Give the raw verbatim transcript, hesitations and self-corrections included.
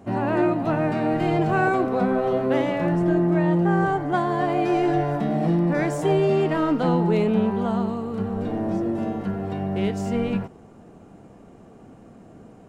Her word in her world bears the breath of life. Her seed on the wind blows. It seeks